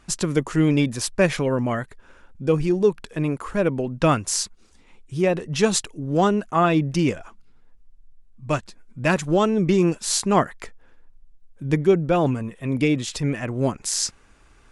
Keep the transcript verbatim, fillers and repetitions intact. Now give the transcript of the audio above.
The rest of the crew needs a special remark, though he looked an incredible dunce. He had just one idea, but that one being snark. The good bellman engaged him at once.